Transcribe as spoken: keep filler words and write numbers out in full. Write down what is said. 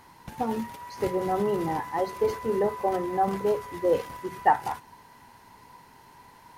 En Japón se denomina a este estilo con el nombre de "Izapa".